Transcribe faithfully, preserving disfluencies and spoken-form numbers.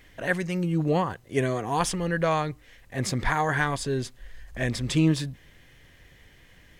everything you want. You know, an awesome underdog and some powerhouses and some teams